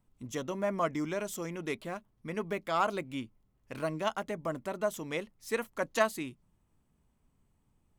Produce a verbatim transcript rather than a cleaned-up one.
ਜਦੋਂ ਮੈਂ ਮਾਡਿਊਲਰ ਰਸੋਈ ਨੂੰ ਦੇਖਿਆ, ਮੈਨੂੰ ਬੇਕਾਰ ਲੱਗੀ। ਰੰਗਾਂ ਅਤੇ ਬਣਤਰ ਦਾ ਸੁਮੇਲ ਸਿਰਫ਼ ਕੱਚਾ ਸੀ।